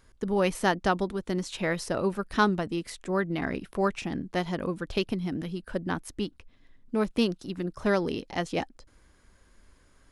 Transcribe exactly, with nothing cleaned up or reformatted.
The boy sat doubled within his chair, so overcome by the extraordinary fortune that had overtaken him that he could not speak, nor think even clearly as yet.